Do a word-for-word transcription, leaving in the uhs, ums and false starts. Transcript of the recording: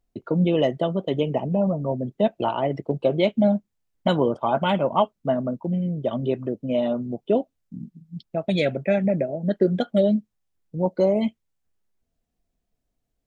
Thì cũng như là trong cái thời gian rảnh đó mà ngồi mình xếp lại thì cũng cảm giác nó nó vừa thoải mái đầu óc mà mình cũng dọn dẹp được nhà một chút, cho cái nhà mình nó nó đỡ, nó tươm tất hơn, cũng ok.